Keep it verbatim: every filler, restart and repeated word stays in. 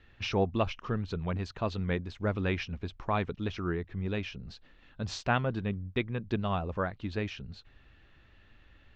Shaw blushed crimson when his cousin made this revelation of his private literary accumulations, and stammered an indignant denial of her accusations.